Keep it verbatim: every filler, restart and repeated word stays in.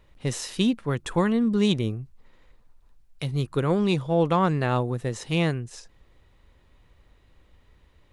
His feet were torn and bleeding, and he could only hold on now with his hands.